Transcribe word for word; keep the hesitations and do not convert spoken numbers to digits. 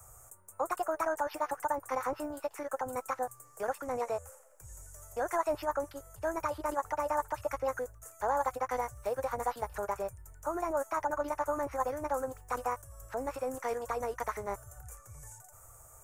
大竹幸太郎投手がソフトバンクから阪神に移籍することになったぞ。よろしくなんやで。陽川選手は今季、貴重な対左枠と代打枠として活躍。パワーはガチだから、西武で花が開きそうだぜ。ホームランを打った後のゴリラパフォーマンスはベルーナドームにぴったりだ。そんな自然に変えるみたいな言い方すな。